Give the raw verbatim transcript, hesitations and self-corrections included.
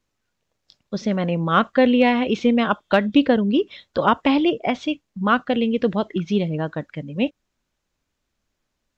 उसे मैंने मार्क कर लिया है। इसे मैं अब कट भी करूंगी, तो आप पहले ऐसे मार्क कर लेंगे तो बहुत इजी रहेगा कट करने में।